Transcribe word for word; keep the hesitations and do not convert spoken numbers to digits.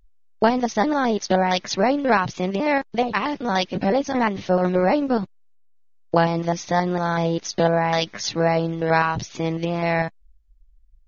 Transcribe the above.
When the sunlight strikes raindrops in the air, they act like a prism and form a rainbow. When the sunlight strikes raindrops in the air,